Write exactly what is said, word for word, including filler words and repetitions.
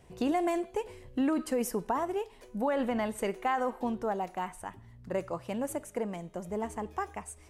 Tranquilamente, Lucho y su padre vuelven al cercado junto a la casa. Recogen los excrementos de las alpacas